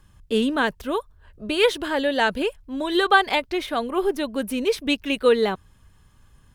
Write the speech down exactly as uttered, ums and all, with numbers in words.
এইমাত্র বেশ ভালো লাভে মূল্যবান একটা সংগ্রহযোগ্য জিনিস বিক্রি করলাম।